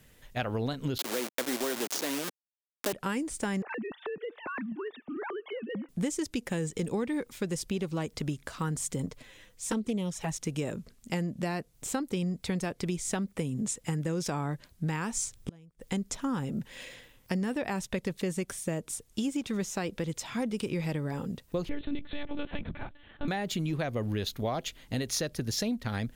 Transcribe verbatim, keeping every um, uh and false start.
at a relentless rate everywhere the same. But Einstein... This is because in order for the speed of light to be constant, something else has to give. And that something turns out to be somethings, and those are mass, length, and time. Another aspect of physics that's easy to recite, but it's hard to get your head around. Well, here's an example to think about. Imagine you have a wristwatch, and it's set to the same time